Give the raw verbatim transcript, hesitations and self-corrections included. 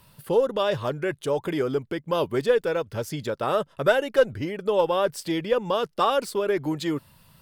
Four by hundred ચોકડી ઓલિમ્પિકમાં વિજય તરફ ધસી જતાં અમેરિકન ભીડનો અવાજ સ્ટેડિયમમાં તાર સ્વરે ગૂંજી ઉઠ્યો.